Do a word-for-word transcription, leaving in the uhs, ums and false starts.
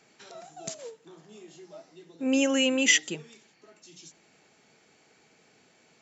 милые мишки